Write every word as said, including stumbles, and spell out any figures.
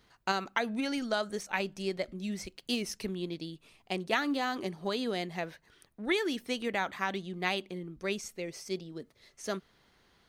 Um, I really love this idea that music is community, and Yang Yang and Huiyuan have really figured out how to unite and embrace their city with some